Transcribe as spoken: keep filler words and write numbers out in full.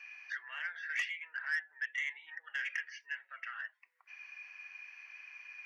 Zu Meinungsverschiedenheiten mit den ihn unterstützenden Parteien.